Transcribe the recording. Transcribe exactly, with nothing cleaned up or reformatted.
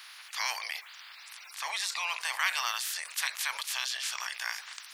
Called me. So we just going up there regular to see, take temperatures and shit like that.